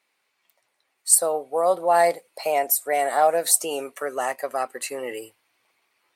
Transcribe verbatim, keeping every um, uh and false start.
So Worldwide Pants ran out of steam for lack of opportunity.